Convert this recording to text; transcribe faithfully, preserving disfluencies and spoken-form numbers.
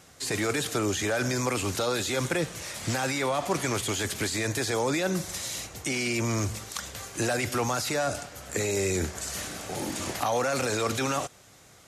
Exteriores producirá el mismo resultado de siempre. Nadie va porque nuestros expresidentes se odian y la diplomacia eh, ahora alrededor de una